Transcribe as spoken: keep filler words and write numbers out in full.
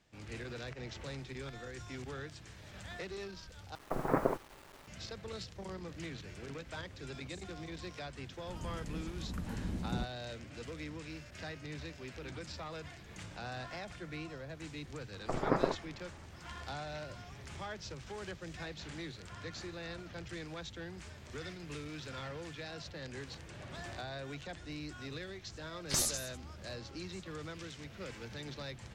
Peter, that I can explain to you in a very few words. It is a simplest form of music. We went back to the beginning of music, got the twelve-bar blues, uh, the boogie-woogie type music. We put a good solid uh, afterbeat or a heavy beat with it. And from this, we took uh, parts of four different types of music: Dixieland, country and western, rhythm and blues, and our old jazz standards. Uh, we kept the, the lyrics down as, uh, as easy to remember as we could, with things like